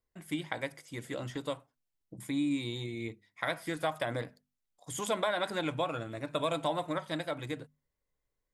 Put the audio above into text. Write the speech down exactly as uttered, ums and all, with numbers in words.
في حاجات كتير، في انشطه وفي حاجات كتير تعرف تعملها، خصوصا بقى الاماكن اللي في بره، لانك انت بره انت عمرك ما رحت هناك قبل كده.